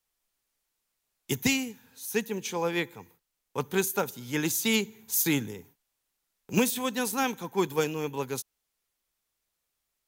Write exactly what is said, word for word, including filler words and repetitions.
И ты с этим человеком, вот представьте, Елисей с Илией. Мы сегодня знаем, какое двойное благословение.